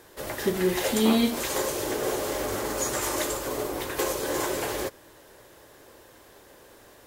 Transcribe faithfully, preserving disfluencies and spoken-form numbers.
to the feet.